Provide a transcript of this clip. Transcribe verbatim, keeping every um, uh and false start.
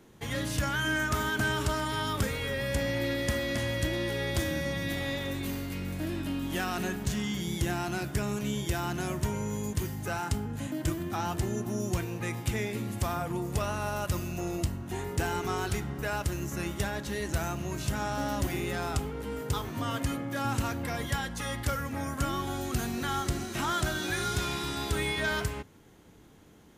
Yana gani yana rubuta duk abubuwan da ke faruwa da mu dama littafinsa ya ce za mu sha wuya amma duk da haka ya ce kar mu raunana. Hallelujah.